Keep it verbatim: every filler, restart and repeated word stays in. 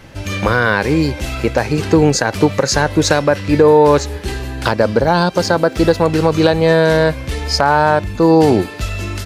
Mari kita hitung satu persatu sahabat Kidos. Ada berapa sahabat Kidos mobil-mobilannya? Satu,